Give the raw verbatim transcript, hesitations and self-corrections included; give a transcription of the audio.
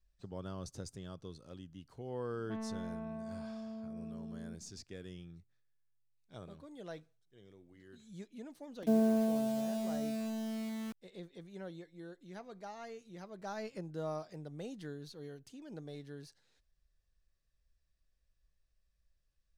Basketball now is testing out those L E D courts, and uh, I don't know, man. It's just getting, I don't know. Like when you're like, it's getting a little weird. U- uniforms are uniforms, man. Like, if if you know you're you're you have a guy, you have a guy in the in the majors, or your team in the majors.